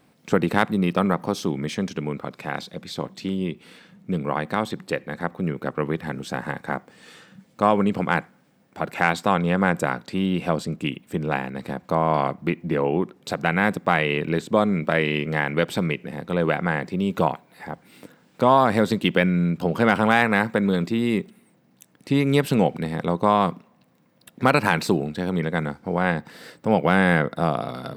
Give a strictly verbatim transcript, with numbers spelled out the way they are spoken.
สวัสดีครับยินดีต้อนรับเข้าสู่ Mission to the Moon Podcast เอพิโซดที่หนึ่งร้อยเก้าสิบเจ็ดนะครับคุณอยู่กับประวิทย์ หาญอุตสาหะครับก็วันนี้ผมอัดพอดแคสต์ตอนนี้มาจากที่เฮลซิงกิฟินแลนด์นะครับก็เดี๋ยวสัปดาห์หน้าจะไปลิสบอนไปงานเว็บซัมมิตนะฮะก็เลยแวะมาที่นี่ก่อนนะครับก็เฮลซิงกิเป็นผมเคยมาครั้งแรกนะเป็นเมืองที่ที่เงียบสงบนะฮะแล้วก็มาตรฐานสูงใช้คำนี้แล้วกันนะเพราะว่าต้องบอกว่า